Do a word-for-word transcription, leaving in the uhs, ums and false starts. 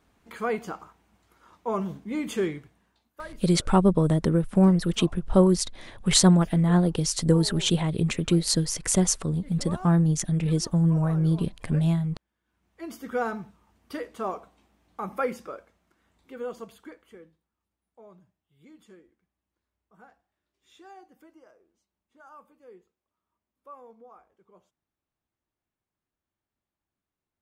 Creator on YouTube. It is probable that the reforms which he proposed were somewhat analogous to those which he had introduced so successfully into the armies under his own more immediate command. Instagram, TikTok and Facebook. Give us a subscription on YouTube. Okay. Share the videos. Share our videos far and wide across